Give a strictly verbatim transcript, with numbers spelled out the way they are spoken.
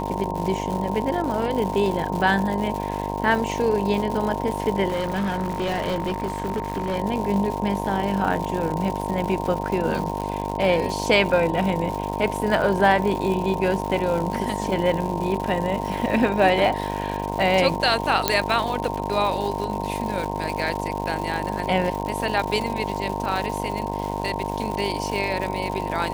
gibi düşünülebilir ama öyle değil. Ben hani hem şu yeni domates fidelerime hem diğer evdeki sılık fidelerine günlük mesai harcıyorum. Hepsine bir bakıyorum. Ee, şey böyle hani hepsine özel bir ilgi gösteriyorum kızçelerim deyip hani böyle. E, Çok da hatalı ya. Ben orada bir dua olduğunu düşünüyorum ya gerçekten. Yani hani evet. Mesela benim vereceğim tarif senin e, bitkin de işe yaramayabilir. Aynı